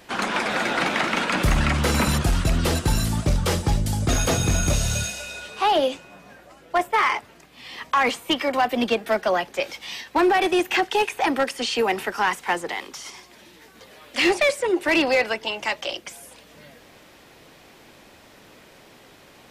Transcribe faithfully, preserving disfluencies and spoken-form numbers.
Hey, what's that? Our secret weapon to get Brooke elected. One bite of these cupcakes and Brooke's a shoo-in for class president. Those are some pretty weird-looking cupcakes.